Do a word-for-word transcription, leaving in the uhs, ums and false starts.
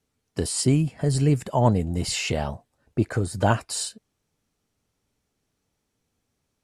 The sea has lived on in this shell because that's